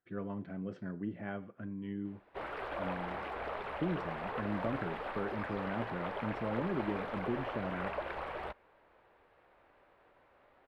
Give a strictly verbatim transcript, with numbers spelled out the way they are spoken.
if you're a long-time listener, we have a new um, theme song and bumpers for intro and outro. And so I wanted to give a big shout out